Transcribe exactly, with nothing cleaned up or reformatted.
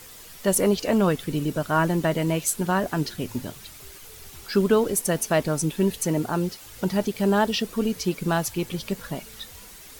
dass er nicht erneut für die Liberalen bei der nächsten Wahl antreten wird. Trudeau ist seit zweitausendfünfzehn im Amt und hat die kanadische Politik maßgeblich geprägt.